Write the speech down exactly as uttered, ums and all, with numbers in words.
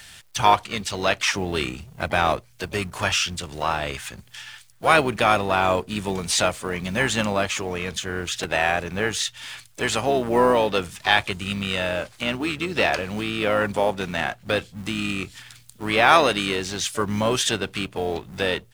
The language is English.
talk intellectually about the big questions of life and why would God allow evil and suffering, and there's intellectual answers to that, and there's there's a whole world of academia, and we do that, and we are involved in that. But the reality is, is for most of the people that